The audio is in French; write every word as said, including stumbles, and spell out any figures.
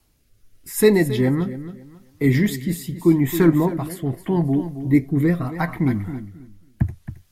Senedjem est jusqu'ici connu seulement par son tombeau découvert à Akhmim.